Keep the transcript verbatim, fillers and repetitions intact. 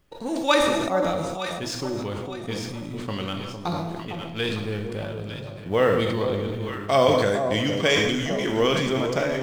Whose voices are those? It's Schoolboy. He's from Atlanta. Oh. You know, legendary guy. Legendary. Word. We grew up together. Oh, okay. Do you pay? Do you get royalties on the tag?